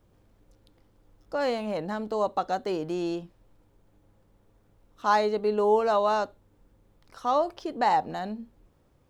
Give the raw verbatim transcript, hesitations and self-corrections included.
ก็ยังเห็นทำตัวปกติดีใครจะไปรู้แล้วว่าเขาคิดแบบนั้น